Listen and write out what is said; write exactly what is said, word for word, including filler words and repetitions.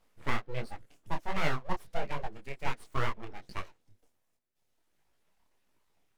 rap music. But for now, let's dig into the details for our remix.